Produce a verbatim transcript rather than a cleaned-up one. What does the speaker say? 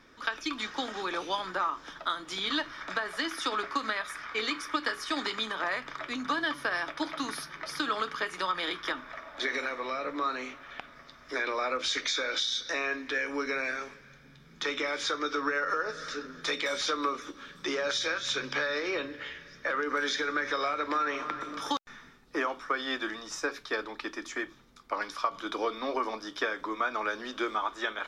démocratique du Congo et le Rwanda. Un deal basé sur le commerce et l'exploitation des minerais. Une bonne affaire pour tous, selon le président américain. They're going to have a lot of money and a lot of success, and uh, we're going to take out some of the rare earth, and take out some of the assets and pay, and everybody's going to make a lot of money. Et employé de l'UNICEF qui a donc été tué par une frappe de drone non revendiquée à Goma dans la nuit de mardi à mercredi.